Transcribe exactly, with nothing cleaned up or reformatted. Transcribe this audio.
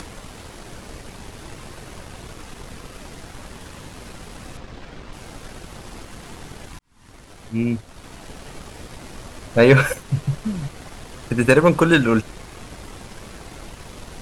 مم. ايوه. انت تقريبا كل اللي قلت.